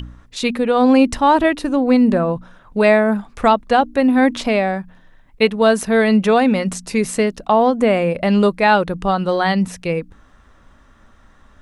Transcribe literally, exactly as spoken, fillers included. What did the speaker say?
She could only totter to the window, where, propped up in her chair, it was her enjoyment to sit all day and look out upon the landscape.